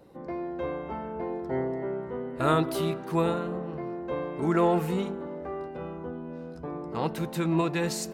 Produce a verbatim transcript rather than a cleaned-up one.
Un petit coin où l'on vit en toute modestie,